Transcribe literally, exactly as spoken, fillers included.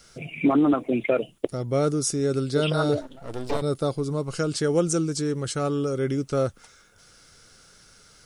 مننه کوم سر. آباد اوسې عادل جان. عادل جان تا خو زما په خیال چې اول ځل چې مشال ریډیو ته